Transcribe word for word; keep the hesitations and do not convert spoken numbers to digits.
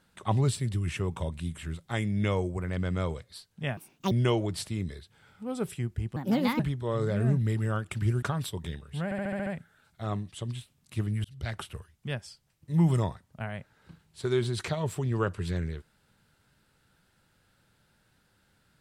I'm listening to a show called Geeksters. I know what an M M O is. Yeah. I know what Steam is. There's a few people. There's a few people out there yeah. who maybe aren't computer console gamers. Right, right, right. Um, so I'm just giving you some backstory. Yes. Moving on. All right. So there's this California representative.